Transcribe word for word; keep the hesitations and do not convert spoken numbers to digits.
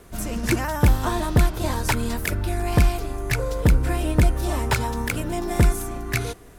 All of my girls, we are freaking ready. Praying the ganja won't give me mercy.